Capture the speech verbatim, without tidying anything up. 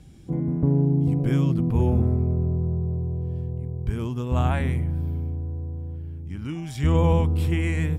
You build a boat, you build a life. You lose your kid,